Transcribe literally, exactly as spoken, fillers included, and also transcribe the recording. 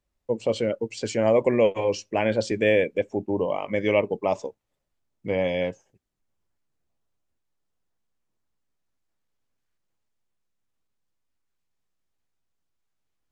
obsesio- obsesionado con los planes así de, de futuro, a medio largo plazo. De,